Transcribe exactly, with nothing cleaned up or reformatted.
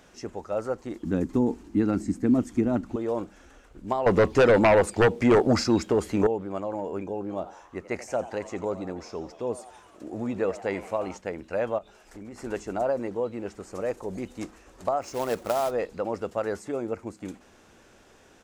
će pokazati da je to jedan sistematski rad koji on malo doterao, malo sklopio, ušao u štos s tim golubima. Normalno, ovim golubima je tek sad treće godine ušao u štos, uvideo šta im fali, šta im treba i mislim da će naredne godine, što sam rekao, biti baš one prave, da možda parira svi ovim vrhunskim